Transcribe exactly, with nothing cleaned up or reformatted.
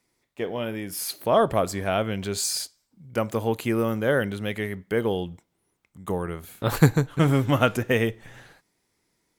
get one of these flower pots you have and just dump the whole kilo in there and just make a big old gourd of, of mate.